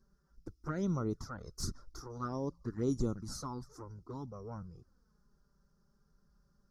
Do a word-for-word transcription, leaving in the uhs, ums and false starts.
The primary threats throughout the region result from global warming.